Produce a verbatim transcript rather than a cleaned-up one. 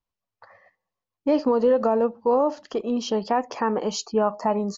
یک مدیر گالوپ گفت که این شرکت کم اشتیاق ترین